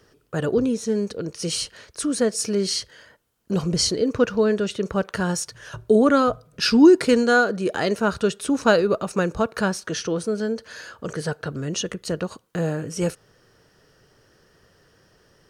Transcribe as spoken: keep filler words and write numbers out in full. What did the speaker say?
bei der Uni sind und sich zusätzlich noch ein bisschen Input holen durch den Podcast oder Schulkinder, die einfach durch Zufall auf meinen Podcast gestoßen sind und gesagt haben, Mensch, da gibt es ja doch äh, sehr